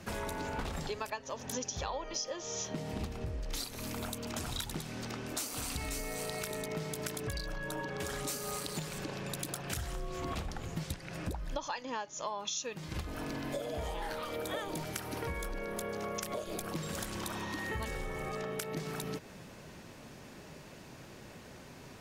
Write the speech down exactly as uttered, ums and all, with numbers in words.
dem er ganz offensichtlich auch nicht ist. Noch ein Herz. Oh, schön.